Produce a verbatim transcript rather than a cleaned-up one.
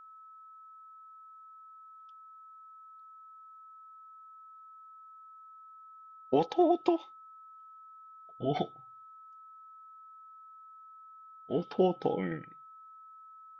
弟？お、弟、うん。